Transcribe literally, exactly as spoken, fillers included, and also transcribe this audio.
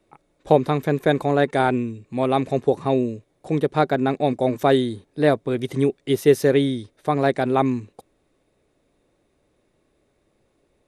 พร้อมทั้งแฟนๆของรายการหมอลำของพวกเฮาคงจะพากันนั่งอ้อมกองไฟแล้วเปิดวิทยุเอเซเซรีฟังรายการลำ